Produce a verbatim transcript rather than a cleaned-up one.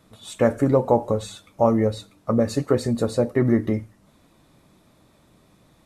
"Staphylococcus aureus", a bacit-tracing susceptibility.